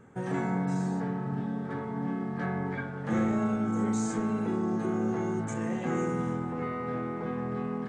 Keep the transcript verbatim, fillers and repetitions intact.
Every single day